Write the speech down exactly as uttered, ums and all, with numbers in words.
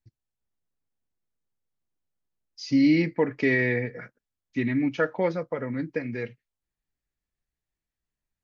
Sí, porque tiene mucha cosa para uno entender.